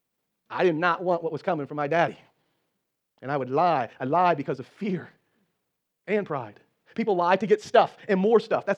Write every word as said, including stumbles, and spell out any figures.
I did not want what was coming from my daddy. And I would lie. I lied because of fear and pride. People lie to get stuff and more stuff. That's